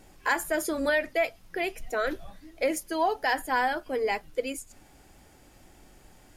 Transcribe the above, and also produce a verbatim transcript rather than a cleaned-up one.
Hasta su muerte, Crichton estuvo casado con la actriz